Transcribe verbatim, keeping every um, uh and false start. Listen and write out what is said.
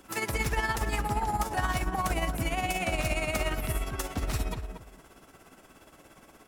Ты тебя обниму, дай мой отец.